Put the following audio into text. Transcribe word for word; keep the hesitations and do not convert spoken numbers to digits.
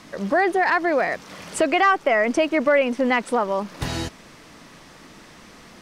Birds are everywhere. So get out there and take your birding to the next level.